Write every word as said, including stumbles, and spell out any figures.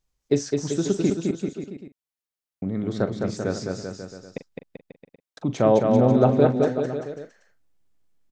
Es justo eso que unen los artistas. He escuchado Mon Laferte,